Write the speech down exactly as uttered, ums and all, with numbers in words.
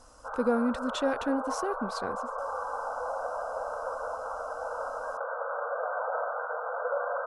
for going into the church under the circumstances.